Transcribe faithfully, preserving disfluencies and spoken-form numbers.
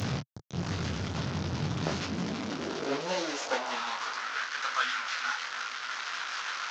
У меня есть там